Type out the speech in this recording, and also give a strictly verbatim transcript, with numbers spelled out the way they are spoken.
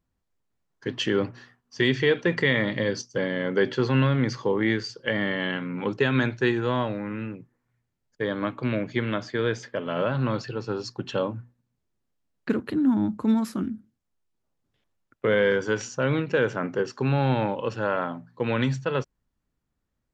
Qué chido. Sí, fíjate que este, de hecho es uno de mis hobbies. Em, últimamente he ido a un, se llama como un gimnasio de escalada, no sé si los has escuchado. Creo que no. ¿Cómo son? Pues es algo interesante, es como, o sea, como una instalación